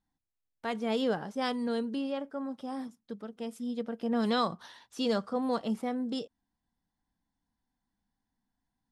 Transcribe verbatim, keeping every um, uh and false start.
Para allá iba, o sea, no envidiar como que, ah, tú por qué sí, yo por qué no, no, sino como esa envidia,